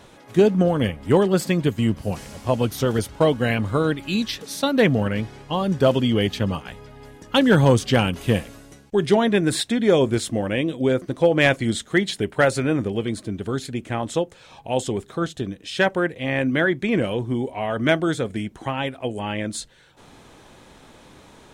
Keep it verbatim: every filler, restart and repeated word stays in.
Good morning. You're listening to Viewpoint, a public service program heard each Sunday morning on W H M I. I'm your host, John King. We're joined in the studio this morning with Nicole Matthews-Creech, the president of the Livingston Diversity Council, also with Kirsten Shepard and Mary Bino, who are members of the Pride Alliance.